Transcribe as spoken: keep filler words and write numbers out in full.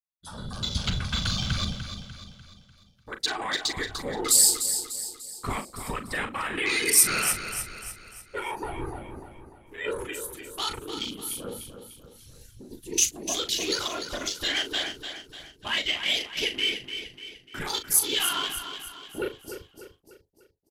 Und der heutige Gruß kommt von der Malese. Wer ist die Malese? Du spult hier an der Stelle bei der Elke, Klotz, ja.